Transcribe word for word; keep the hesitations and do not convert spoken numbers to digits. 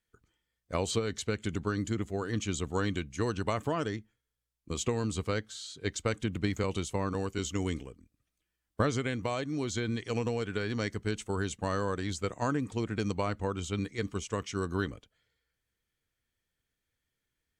Elsa expected to bring two to four inches of rain to Georgia by Friday. The storm's effects expected to be felt as far north as New England. President Biden was in Illinois today to make a pitch for his priorities that aren't included in the bipartisan infrastructure agreement.